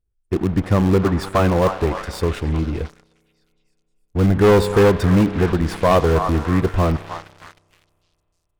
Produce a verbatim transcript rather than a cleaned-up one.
It would become Liberty's final update to social media. When the girls failed to meet Liberty's father at the agreed-upon